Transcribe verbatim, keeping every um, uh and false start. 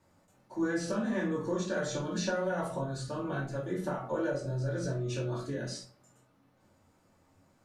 کوهستان هندوکش در شمال شرق افغانستان منطقه‌ای فعال از نظر زمین‌شناختی است.